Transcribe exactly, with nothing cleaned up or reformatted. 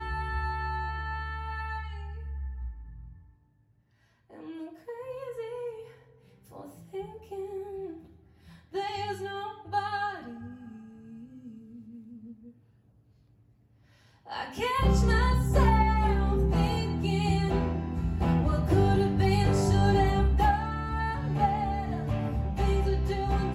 I'm crazy for thinking there's nobody. I catch myself thinking what could have been, should have done better. Things are doing